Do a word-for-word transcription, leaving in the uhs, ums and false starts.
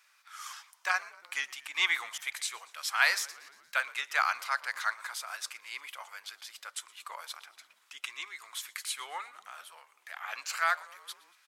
Dann gilt die Genehmigungsfiktion. Das heißt, dann gilt der Antrag der Krankenkasse als genehmigt, auch wenn sie sich dazu nicht geäußert hat. Die Genehmigungsfiktion, also der Antrag, um den es